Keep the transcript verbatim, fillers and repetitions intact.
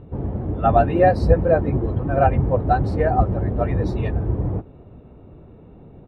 L'abadia sempre ha tingut una gran importància al territori de Siena.